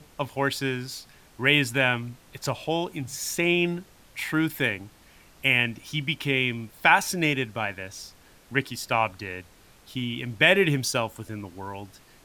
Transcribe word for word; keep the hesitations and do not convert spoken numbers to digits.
of horses, raised them. It's a whole insane, true thing. And he became fascinated by this. Ricky Staub did. He embedded himself within the world.